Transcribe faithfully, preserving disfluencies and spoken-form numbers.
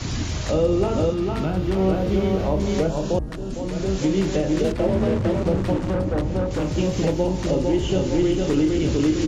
A large majority of respondents believe that the government is making Singapore a racial-free policy.